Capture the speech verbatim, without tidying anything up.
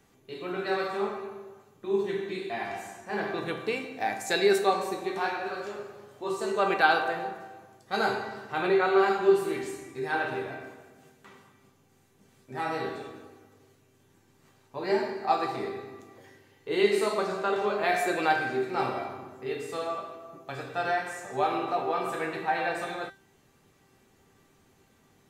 Equal to क्या बच्चों to fifty x है ना, टू फिफ्टी एक्स। चलिए इसको हम सिंप्लीफाई करते हैं बच्चों, क्वेश्चन को मिटा देते हैं है ना। हमें निकालना है कुल स्वीट्स, ध्यान रखिएगा, ध्यान दें बच्चों। हो गया। अब देखिए एक सौ पचहत्तर को x से गुना कीजिए, कितना होगा एक सौ पचहत्तर एक्स, वन का वन सेवेंटी फाइव एक्स हो गया